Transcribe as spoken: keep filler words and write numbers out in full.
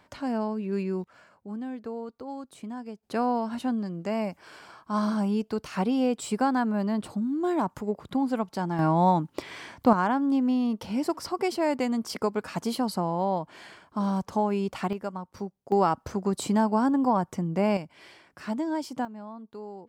같아요. 유유. 오늘도 또 쥐나겠죠? 하셨는데, 아, 이 또 다리에 쥐가 나면은 정말 아프고 고통스럽잖아요. 또 아람님이 계속 서 계셔야 되는 직업을 가지셔서, 아, 더 이 다리가 막 붓고 아프고 쥐나고 하는 것 같은데, 가능하시다면 또